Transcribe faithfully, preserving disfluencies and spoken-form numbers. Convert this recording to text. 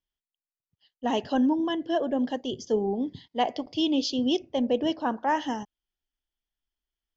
หลายคนมุ่งมั่นเพื่ออุดมคติสูงและทุกที่ในชีวิตเต็มไปด้วยความกล้าหาญ